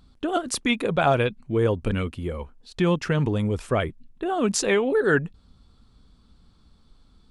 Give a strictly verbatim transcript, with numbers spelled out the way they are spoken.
"Don't speak about it," wailed Pinocchio, still trembling with fright. "Don't say a word."